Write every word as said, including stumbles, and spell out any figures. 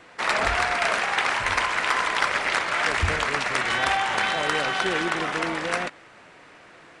Oh, yeah, sure, you can believe that.